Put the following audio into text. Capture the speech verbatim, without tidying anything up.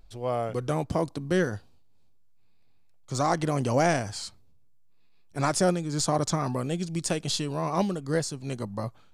That's why. But don't poke the bear. Cause I'll get on your ass. And I tell niggas this all the time, bro. Niggas be taking shit wrong. I'm an aggressive nigga, bro.